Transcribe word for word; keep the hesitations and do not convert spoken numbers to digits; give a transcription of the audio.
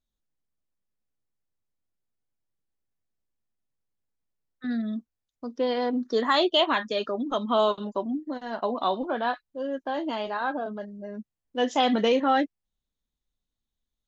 Ừ. Ok em, chị thấy kế hoạch chị cũng hòm hòm, cũng ờ, ổn ổn rồi đó. Cứ tới ngày đó rồi mình ờ, lên xe mình đi thôi.